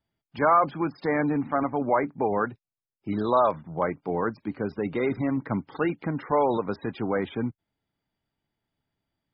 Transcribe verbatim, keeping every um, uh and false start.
Jobs would stand in front of a whiteboard. He loved whiteboards because they gave him complete control of a situation